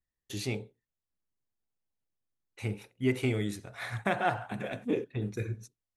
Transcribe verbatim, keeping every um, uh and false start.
实性，挺也挺有意思的，挺真。